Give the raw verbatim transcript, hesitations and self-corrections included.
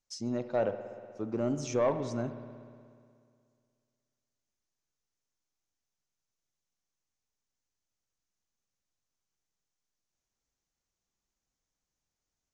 Sim, né, cara? Foi grandes jogos, né?